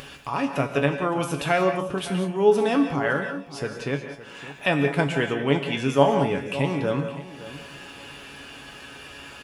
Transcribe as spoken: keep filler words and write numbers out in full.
I thought that emperor was the title of a person who rules an empire, said Tip, and the country of the Winkies is only a kingdom.